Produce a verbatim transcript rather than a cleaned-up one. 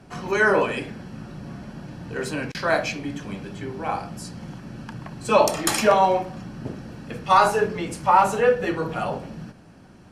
Clearly, there's an attraction between the two rods. So you've shown if positive meets positive, they repel.